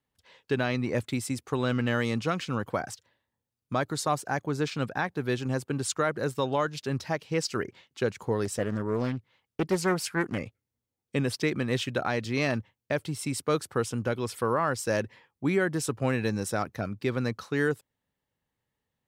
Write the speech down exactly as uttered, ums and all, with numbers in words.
Denying the F T C's preliminary injunction request. Microsoft's acquisition of Activision has been described as the largest in tech history, Judge Corley said in the ruling. It deserves scrutiny. In a statement issued to I G N, F T C spokesperson Douglas Farrar said, "We are disappointed in this outcome, given the clear th-